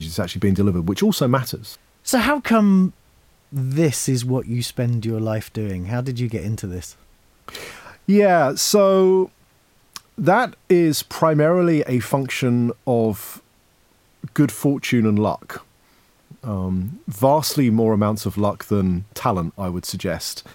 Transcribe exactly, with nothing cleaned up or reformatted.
is actually being delivered, which also matters. So how come this is what you spend your life doing? How did you get into this? Yeah, so that is primarily a function of good fortune and luck. Um, vastly more amounts of luck than talent, I would suggest.